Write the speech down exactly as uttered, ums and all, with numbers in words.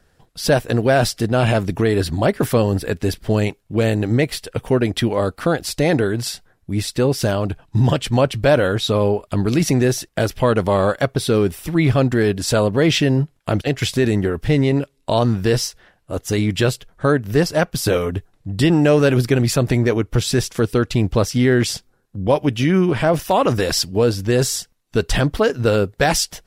Seth and Wes did not have the greatest microphones at this point. When mixed according to our current standards, we still sound much, much better. So I'm releasing this as part of our episode three hundred celebration. I'm interested in your opinion on this. Let's say you just heard this episode, didn't know that it was going to be something that would persist for thirteen plus years. What would you have thought of this? Was this the template, the best